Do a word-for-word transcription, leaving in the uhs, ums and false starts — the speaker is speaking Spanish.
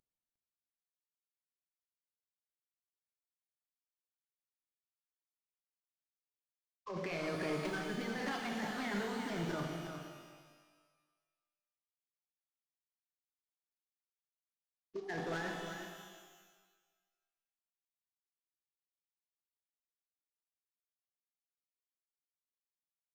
Ok, ok, que no se sienta que me estás caminando en un centro. Y tal cual.